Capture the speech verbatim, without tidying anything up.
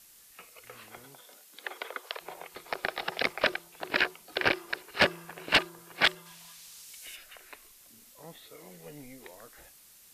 Also, when you are